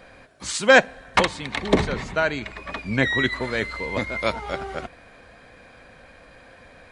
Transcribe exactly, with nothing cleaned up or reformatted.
Sve osim kuća starih nekoliko vekova.